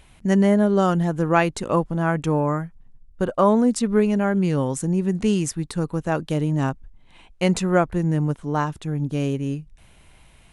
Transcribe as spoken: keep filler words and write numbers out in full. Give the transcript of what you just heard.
Nanen alone had the right to open our door, but only to bring in our mules, and even these we took without getting up, interrupting them with laughter and gaiety.